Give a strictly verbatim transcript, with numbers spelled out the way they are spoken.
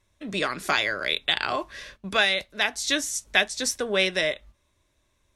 be on fire right now. But that's just that's just the way that